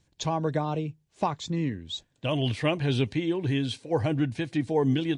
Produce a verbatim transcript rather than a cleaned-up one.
Tom Rigotti, Fox News. Donald Trump has appealed his four hundred fifty-four million